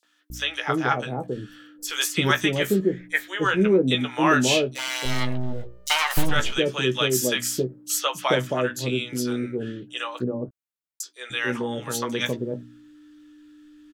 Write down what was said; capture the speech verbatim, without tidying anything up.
thing to have to happen, happen to this team. To I, think team. If, I think if if we were, if in, we were in, in the March, in the March uh, stretch where they played like six, like six sub five hundred teams and, and you know, you know in their home or something, or something. I,